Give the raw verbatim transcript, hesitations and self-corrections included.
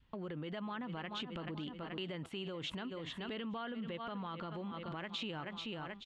ஒரு மிதமான வறட்சி பகுதி. இதன் சீதோஷ்ணம் பெரும்பாலும் வெப்பமாகவும் வறட்சி